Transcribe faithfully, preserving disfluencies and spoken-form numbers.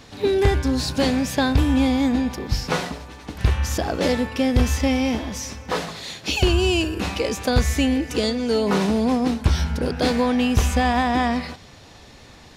de tus pensamientos, saber qué deseas y qué estás sintiendo, protagonizar